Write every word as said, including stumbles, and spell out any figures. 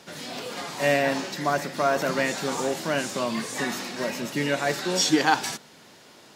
And to my surprise, I ran into an old friend from since what since junior high school. Yeah.